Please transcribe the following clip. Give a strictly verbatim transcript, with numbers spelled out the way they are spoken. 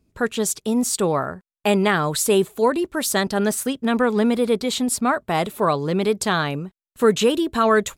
purchased in-store. And now save forty percent on the Sleep Number limited edition smart bed for a limited time. For J D Power